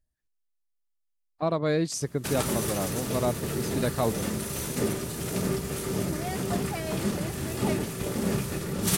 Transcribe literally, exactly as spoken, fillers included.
Arabaya hiç sıkıntı yapmazlar abi. Onlar artık eskide kaldı.